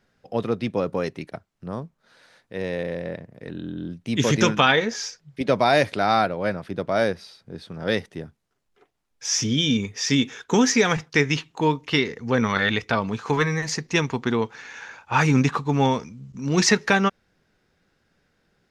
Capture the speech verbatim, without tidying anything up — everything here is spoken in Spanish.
otro tipo de poética, ¿no? Eh, el ¿Y tipo Fito tiene... Páez? Fito Páez, claro, bueno, Fito Páez es una bestia. Sí, sí. ¿Cómo se llama este disco que, bueno, él estaba muy joven en ese tiempo, pero hay un disco como muy cercano